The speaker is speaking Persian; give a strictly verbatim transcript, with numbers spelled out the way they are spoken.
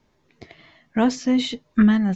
راستش من از